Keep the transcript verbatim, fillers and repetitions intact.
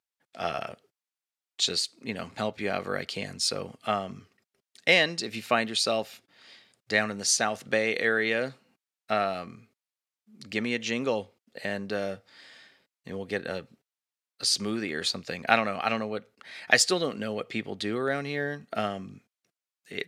uh, just, you know, help you however I can. So, um, and if you find yourself down in the South Bay area, um, give me a jingle and, uh, and we'll get a, a smoothie or something. I don't know. I don't know what, I still don't know what people do around here. Um, it,